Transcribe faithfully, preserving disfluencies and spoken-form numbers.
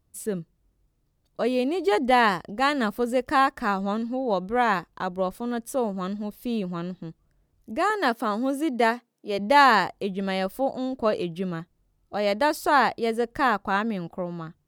Sim. Oye ni jeda Ghana foze ka ka hon ho wo bra abrofo no te hon ho fi hon ho. Ghana fa ho zida ye da edwumayefo nko edwuma. Oye da so a ye ze ka Kwame Nkrumah.